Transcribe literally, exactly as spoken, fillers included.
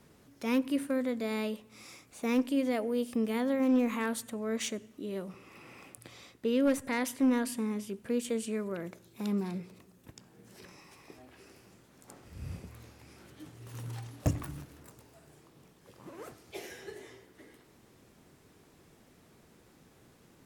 Thank you for today. Thank you that we can gather in your house to worship you. Be with Pastor Nelson as he preaches your word. Amen.